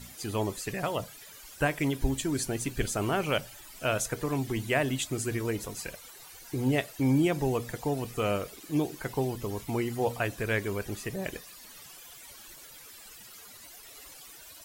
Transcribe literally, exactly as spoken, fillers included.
сезонов сериала так и не получилось найти персонажа, э, с которым бы я лично зарелейтился. У меня не было какого-то, ну, какого-то вот моего альтер-эго в этом сериале.